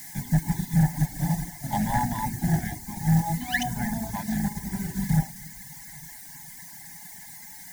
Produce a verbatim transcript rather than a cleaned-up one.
어마어마한